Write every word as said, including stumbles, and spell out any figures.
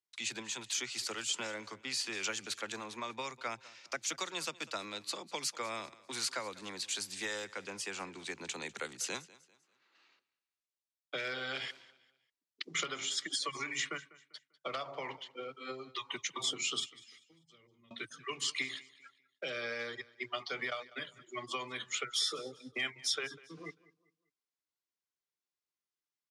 siedemdziesiąt trzy historyczne rękopisy, rzeźbę skradzioną z Malborka. Tak przekornie zapytam, co Polska uzyskała od Niemiec przez dwie kadencje rządów Zjednoczonej Prawicy? E, przede wszystkim stworzyliśmy raport e, dotyczący wszystkich zarówno tych ludzkich, e, jak i materialnych, wyrządzonych przez Niemcy